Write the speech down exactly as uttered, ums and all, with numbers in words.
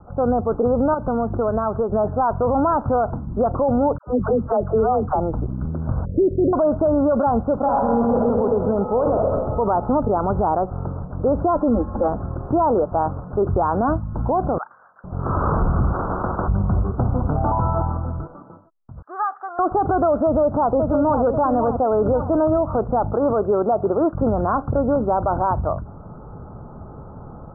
То не потрібно, тому що вона вже знайшла того мачо, якому і присвячує. Чи подобається її обранцю прагнення бути з ним поряд, побачимо прямо зараз. Десяте місце. Фіолета. Тетяна Котова. Усе продовжує залишатися мною та невеселою дівчиною, хоча приводів для підвищення настрою забагато.